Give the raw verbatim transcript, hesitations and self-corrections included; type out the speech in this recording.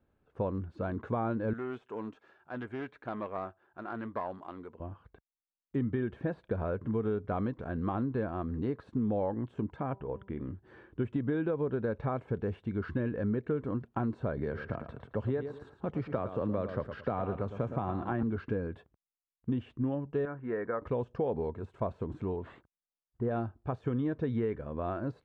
von seinen Qualen erlöst und eine Wildkamera an einem Baum angebracht. Im Bild festgehalten wurde damit ein Mann, der am nächsten Morgen zum Tatort ging. Durch die Bilder wurde der Tatverdächtige schnell ermittelt und Anzeige erstattet. Doch jetzt hat die Staatsanwaltschaft Stade das Verfahren eingestellt. Nicht nur der Jäger Klaus Torburg ist fassungslos. Der passionierte Jäger war es,